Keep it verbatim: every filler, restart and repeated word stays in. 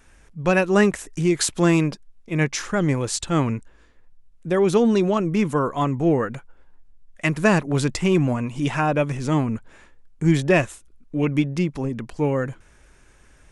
But at length he explained, in a tremulous tone, there was only one beaver on board, and that was a tame one he had of his own, whose death would be deeply deplored.